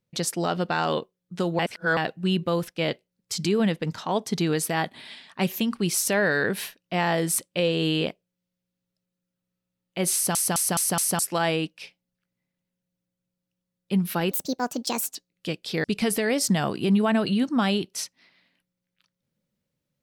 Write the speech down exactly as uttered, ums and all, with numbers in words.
just love about the work that we both get to do and have been called to do is that I think we serve as a, as some, some, some, some, some like invites people to just get curious because there is no, and you want to, you might,